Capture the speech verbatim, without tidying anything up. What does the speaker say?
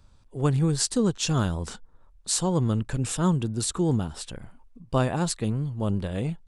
When he was still a child, Solomon confounded the schoolmaster by asking one day,